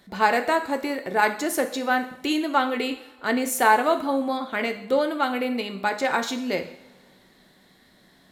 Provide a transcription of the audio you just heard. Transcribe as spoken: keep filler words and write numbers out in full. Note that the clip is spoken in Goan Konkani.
भारता खातीर राज्य सचिवान तीन वांगडी आनी सार्वभौम हाणें दोन वांगडी नेमपाचे आशिल्ले.